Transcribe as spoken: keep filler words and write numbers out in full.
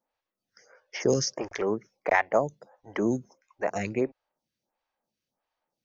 Shows include CatDog, Doug the Angry